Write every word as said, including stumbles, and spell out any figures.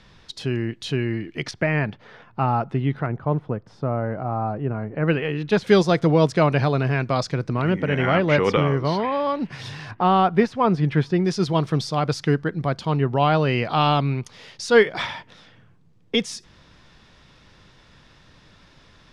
to to expand uh, the Ukraine conflict. So, uh, you know, everything, it just feels like the world's going to hell in a handbasket at the moment. Yeah, but anyway, let's sure move does. on. Uh, this one's interesting. This is one from Cyberscoop, written by Tonya Riley. Um, so it's...